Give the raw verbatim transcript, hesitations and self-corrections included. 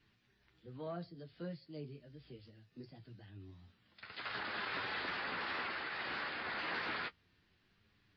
The voice of the First Lady of the theatre, Miss Ethel Barrymore.